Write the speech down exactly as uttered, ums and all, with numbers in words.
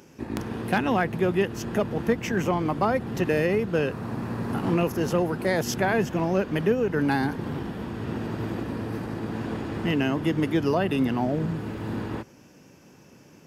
Kind of like to go get a couple of pictures on my bike today, but I don't know if this overcast sky is going to let me do it or not. You know, give me good lighting and all.